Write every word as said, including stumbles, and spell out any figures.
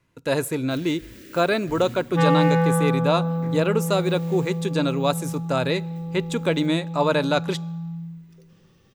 ತೆಹಸಿಲ್ನಲ್ಲಿ ಕರೆನ್ ಬುಡಕಟ್ಟು ಜನಾಂಗಕ್ಕೆ ಸೇರಿದ ಎರಡು ಸಾವಿರಕ್ಕೂ ಹೆಚ್ಚು ಜನರು ವಾಸಿಸುತ್ತಾರೆ, ಹೆಚ್ಚು ಕಡಿಮೆ ಅವರೆಲ್ಲ ಕ್ರಿಶ್ಚಿಯನ್